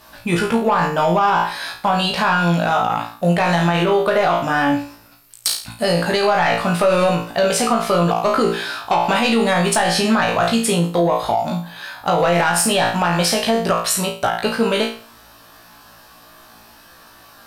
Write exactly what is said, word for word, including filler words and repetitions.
อยู่ทุกๆวันเนาะว่าตอนนี้ทางเอ่อองค์การอนามัยโลกก็ได้ออกมาเออเขาเรียกว่าอะไรคอนเฟิร์มเออไม่ใช่คอนเฟิร์มหรอกก็คือออกมาให้ดูงานวิจัยชิ้นใหม่ว่าที่จริงตัวของเอ่อไวรัสเนี่ยมันไม่ใช่แค่ drop smittat ก็คือไม่ได้